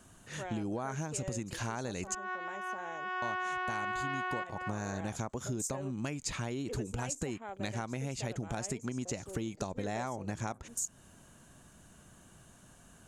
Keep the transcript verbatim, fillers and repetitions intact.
หรือว่าห้างสรรพสินค้าหลายๆตามที่มีกฎออกมานะครับก็คือต้องไม่ใช้ถุงพลาสติกนะครับไม่ให้ใช้ถุงพลาสติกไม่มีแจกฟรีต่อไปแล้วนะครับ